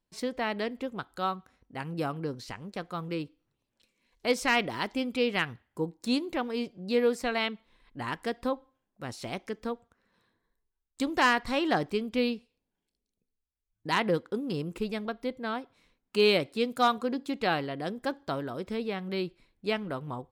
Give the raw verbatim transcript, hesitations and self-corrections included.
Sứ ta đến trước mặt con, đặng dọn đường sẵn cho con đi. Ê-sai đã tiên tri rằng cuộc chiến trong Jerusalem đã kết thúc và sẽ kết thúc. Chúng ta thấy lời tiên tri đã được ứng nghiệm khi Giăng Báp-tít nói: Kìa, chiên con của Đức Chúa Trời là đấng cất tội lỗi thế gian đi. Giăng đoạn một